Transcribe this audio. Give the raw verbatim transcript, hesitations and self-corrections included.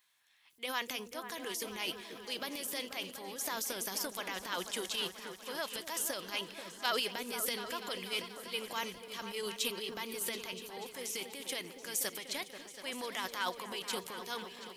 Để hoàn thành tốt các nội dung này, Ủy ban Nhân dân thành phố giao Sở Giáo dục và Đào tạo chủ trì, phối hợp với các sở ngành và Ủy ban Nhân dân các quận huyện liên quan tham mưu trình Ủy ban Nhân dân thành phố phê duyệt tiêu chuẩn cơ sở vật chất, quy mô đào tạo của bảy trường phổ thông